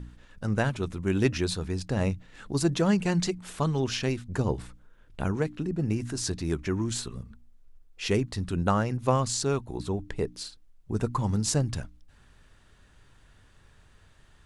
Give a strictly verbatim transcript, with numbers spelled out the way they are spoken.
and that of the religious of his day was a gigantic funnel-shaped gulf directly beneath the city of Jerusalem, shaped into nine vast circles or pits with a common center.